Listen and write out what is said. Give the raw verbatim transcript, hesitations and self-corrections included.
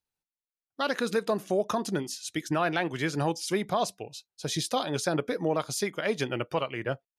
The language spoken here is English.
Radeka's lived on four continents, speaks nine languages and holds three passports, so she's starting to sound a bit more like a secret agent than a product leader.